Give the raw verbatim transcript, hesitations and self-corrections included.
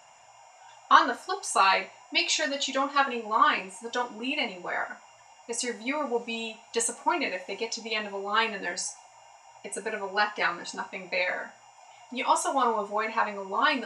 On the flip side, make sure that you don't have any lines that don't lead anywhere, because your viewer will be disappointed if they get to the end of a line and there's it's a bit of a letdown, there's nothing there. You also want to avoid having a line